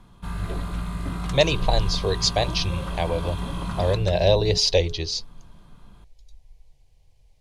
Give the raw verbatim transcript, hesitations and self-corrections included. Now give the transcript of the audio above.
Many plans for expansion, however, are in their earliest stages.